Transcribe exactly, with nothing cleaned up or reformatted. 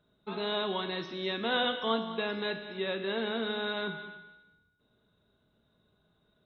ونسي ما قدمت يداه